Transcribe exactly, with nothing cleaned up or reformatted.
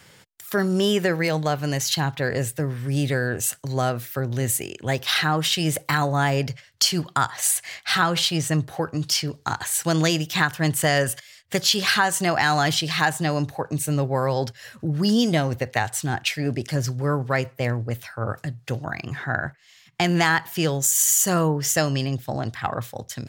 For me, the real love in this chapter is the reader's love for Lizzie, like how she's allied to us, how she's important to us. When Lady Catherine says that she has no allies, she has no importance in the world, we know that that's not true because we're right there with her, adoring her. And that feels so, so meaningful and powerful to me.